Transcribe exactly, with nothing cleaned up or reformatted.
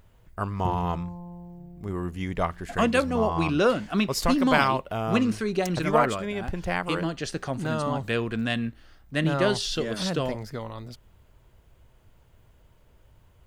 Our mom. We will review Doctor Strange's I don't know mom. What we learn. I mean, let's talk about um, winning three games in a row like that. It might just the confidence no. might build, and then then no. he does sort yeah. of stop. I had things going on this.